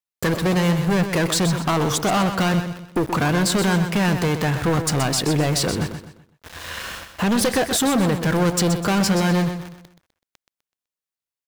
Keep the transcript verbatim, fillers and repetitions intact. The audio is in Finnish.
Venäjän hyökkäyksen alusta alkaen Ukrainan sodan käänteitä ruotsalaisyleisölle. Hän on sekä Suomen että Ruotsin kansalainen